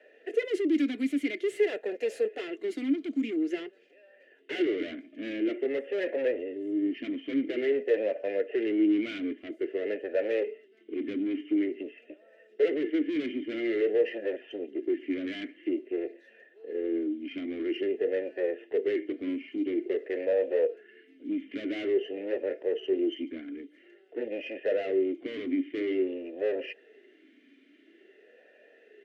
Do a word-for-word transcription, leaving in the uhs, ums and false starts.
Partiamo subito da questa sera. Chi sarà con te sul palco? Sono molto curiosa. Allora, eh, la formazione, come diciamo, solitamente è una formazione minimale, fatta solamente da me e da due strumentisti. Però questa sera ci saranno le voci del sud, questi ragazzi che eh, diciamo recentemente scoperto, conosciuto in qualche modo, mi stradavo sul mio percorso musicale. Quindi ci sarà un coro di sei voci.